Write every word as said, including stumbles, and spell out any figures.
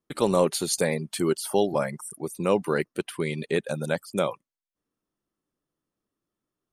Critical note sustained to its full length, with no break between it and the next note.